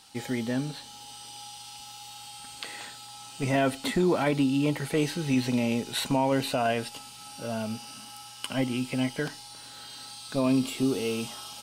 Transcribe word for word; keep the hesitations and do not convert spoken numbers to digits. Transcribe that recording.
three DIMMs. We have two I D E interfaces using a smaller sized um, I D E connector going to a